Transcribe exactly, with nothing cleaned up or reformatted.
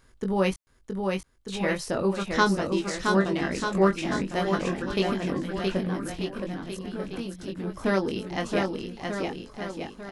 The boy, the boy, the chair so overcome by the extraordinary fortune that had overtaken him, overtaken him, overtaken him, clearly as yet, as yet, as yet.